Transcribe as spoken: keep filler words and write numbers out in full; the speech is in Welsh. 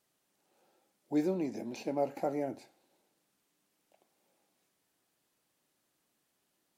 Wyddwn ni ddim lle mae'r cariad.